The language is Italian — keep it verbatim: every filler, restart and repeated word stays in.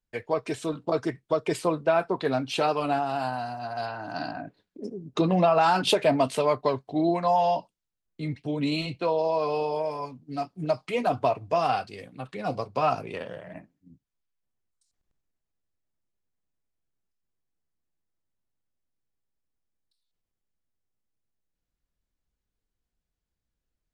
e qualche, sol- qualche- qualche soldato che lanciava una, con una lancia che ammazzava qualcuno impunito, una, una piena barbarie, una piena barbarie.